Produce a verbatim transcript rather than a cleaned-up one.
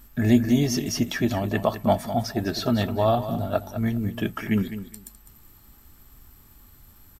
L'église est située dans le département français de Saône-et-Loire, dans la commune de Cluny.